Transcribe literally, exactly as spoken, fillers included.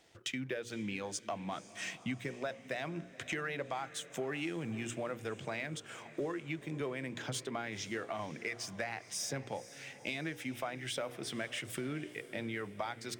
two dozen meals a month. You can let them curate a box for you and use one of their plans, or you can go in and customize your own. It's that simple. And if you find yourself with some extra food and your box is